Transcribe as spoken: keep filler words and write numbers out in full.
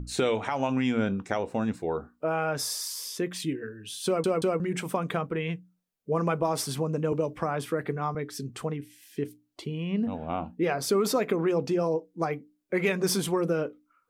So how long were you in California for? Uh, six years. So I, so I have a mutual fund company. One of my bosses won the Nobel Prize for Economics in twenty fifteen. Oh, wow. Yeah. So it was like a real deal. Like, again, this is where the